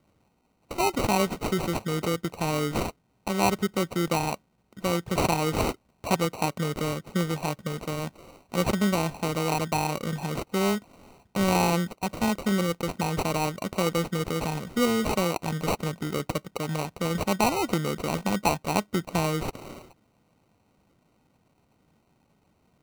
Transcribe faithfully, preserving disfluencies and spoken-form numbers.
kind of decided to choose this major because a lot of people do that very precise public health major, community health major, and it's something that I heard a lot about in high school, and I kind of came in with this mindset of, okay, those majors aren't real, so I'm just going to be a typical molecular and cell biology major as my backup, because